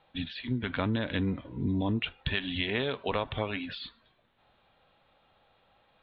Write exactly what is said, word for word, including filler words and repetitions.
Medizin begann er in Montpellier oder Paris.